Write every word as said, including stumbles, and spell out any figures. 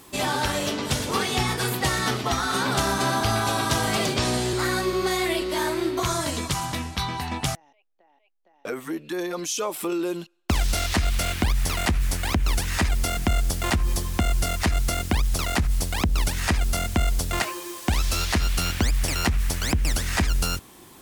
Every day I'm shuffling.